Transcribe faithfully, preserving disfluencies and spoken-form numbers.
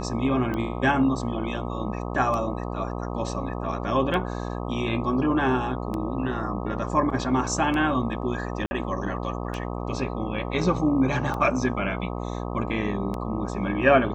se me iban olvidando, se me iba olvidando dónde estaba, dónde estaba esta cosa, dónde estaba esta otra, y encontré una, como una plataforma que se llama Asana, donde pude gestionar y coordinar todos los proyectos. Entonces como que eso fue un gran avance para mí, porque como que se me olvidaba lo que